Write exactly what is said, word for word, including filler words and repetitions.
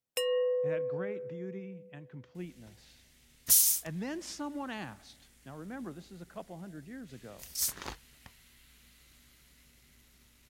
It had great beauty and completeness. And then someone asked, now remember, this is a couple hundred years ago.